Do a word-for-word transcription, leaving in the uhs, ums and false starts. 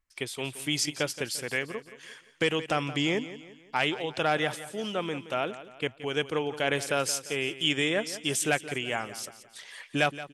que son físicas del cerebro, pero también hay otra área fundamental que puede provocar estas eh, ideas y es la crianza. La